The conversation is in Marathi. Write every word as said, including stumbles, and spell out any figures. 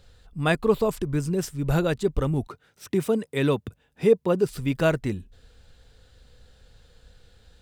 मायक्रोसॉफ्ट बिझनेस विभागाचे प्रमुख स्टीफन एलोप हे पद स्वीकारतील.